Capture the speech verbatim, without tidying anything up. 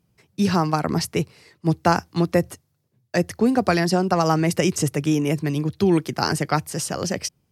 ihan varmasti, mutta, mutta et, et kuinka paljon se on tavallaan meistä itsestä kiinni, että me niinku tulkitaan se katse sellaiseksi